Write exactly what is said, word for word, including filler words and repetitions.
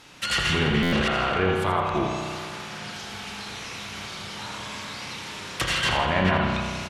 เมื่อมีปัญหาเรื่องฝ้าผุขอแนะนำ